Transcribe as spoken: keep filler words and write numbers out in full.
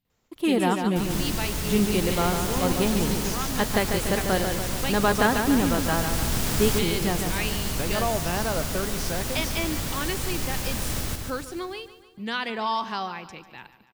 के राह में जिनके लिबास और गहने हत्ता के सर पर नबातात ही नबातात देखे जा सकते हैं। They got all that out of thirty seconds? And, and honestly, that it's personally not at all how I take that.